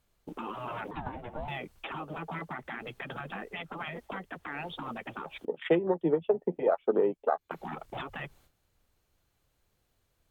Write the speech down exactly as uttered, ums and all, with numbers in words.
সেই মোটিভেশন থেকে আসলে এই ক্লাবটা করা।